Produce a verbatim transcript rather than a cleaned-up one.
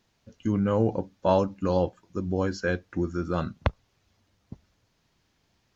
“You know about love,” the boy said to the sun.